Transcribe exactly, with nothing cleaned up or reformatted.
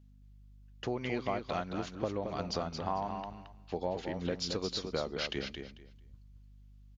Toni reibt einen Luftballon an seinen Haaren, worauf ihm letztere zu Berge stehen.